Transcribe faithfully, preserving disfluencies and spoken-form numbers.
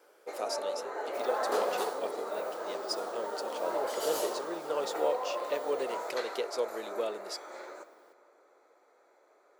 Fascinating. If you'd like to watch it, I've got a link in the episode notes. I highly recommend it. It's a really nice watch. Everyone in it kind of gets on really well in this